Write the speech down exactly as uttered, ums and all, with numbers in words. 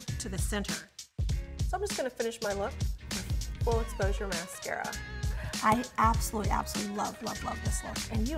to the center. So I'm just going to finish my look with full exposure mascara. I absolutely, absolutely love, love, love this look. And you